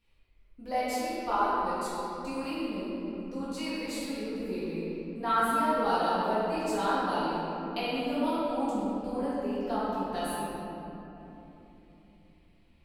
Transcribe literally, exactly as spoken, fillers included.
Bletchley park ਵਿੱਚ, Turing ਨੂੰ ਦੂਜੇ ਵਿਸ਼ਵ ਯੁੱਧ ਵੇਲੇ ਨਾਜ਼ੀਆਂ ਦੁਆਰਾ ਵਰਤੇ ਜਾਣ ਵਾਲੇ ਐਨੀਗਮਾ ਕੋਡ ਨੂੰ ਤੋੜਨ 'ਤੇ ਕੰਮ ਕੀਤਾ ਸੀ।